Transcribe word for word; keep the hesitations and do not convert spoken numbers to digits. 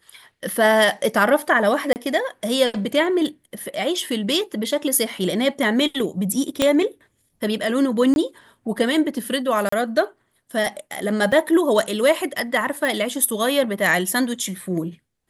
فاتعرفت على واحدة كده هي بتعمل ف- عيش في البيت بشكل صحي، لأن هي بتعمله بدقيق كامل، فبيبقى لونه بني، وكمان بتفرده على ردة. فلما باكله هو الواحد قد، عارفة العيش الصغير بتاع الساندوتش الفول.